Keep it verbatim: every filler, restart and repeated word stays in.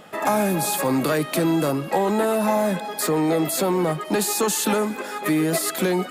Eins von drei Kindern ohne Heizung im Zimmer. Nicht so schlimm, wie es klingt.